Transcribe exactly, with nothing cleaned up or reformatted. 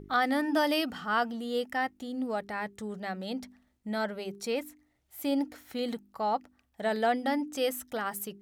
आनन्दले भाग लिएका तिनवटा tournament Norway chess, Sinquefield cup र लन्डन चेस क्लासिक